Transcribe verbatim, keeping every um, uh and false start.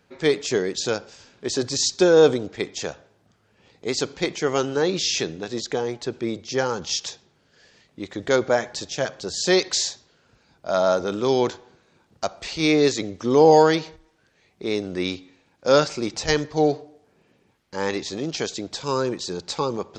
picture. It's a, it's a disturbing picture. It's a picture of a nation that is going to be judged. You could go back to chapter six. Uh, the Lord appears in glory in the earthly temple, and it's an interesting time. It's in a time of